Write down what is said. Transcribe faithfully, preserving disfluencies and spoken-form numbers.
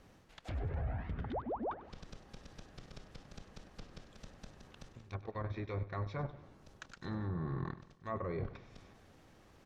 Tampoco necesito descansar. Mmm, mal rollo.